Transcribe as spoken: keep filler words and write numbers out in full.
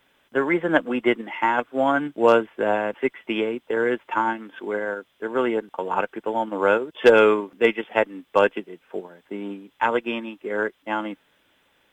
The reason that we didn't have one was that sixty-eight, there is times where there really isn't a lot of people on the road, so they just hadn't budgeted for it. The Allegheny Garrett County